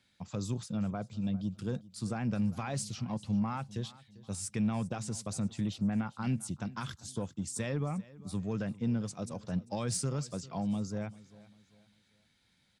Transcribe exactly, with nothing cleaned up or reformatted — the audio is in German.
auch versuchst, in einer weiblichen Energie drin zu sein, dann weißt du schon automatisch, dass es genau das ist, was natürlich Männer anzieht. Dann achtest du auf dich selber, sowohl dein Inneres als auch dein Äußeres, was ich auch immer sehr